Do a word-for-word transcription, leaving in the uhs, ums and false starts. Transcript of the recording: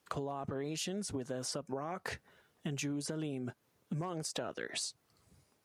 collaborations with Aesop Rock and Jerusalem, amongst others.